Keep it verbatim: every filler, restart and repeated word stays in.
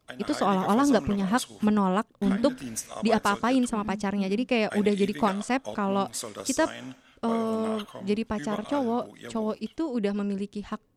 itu seolah-olah nggak punya hak menolak untuk diapa-apain sama pacarnya. Jadi kayak udah jadi konsep kalau kita uh, jadi pacar cowok, cowok itu udah memiliki hak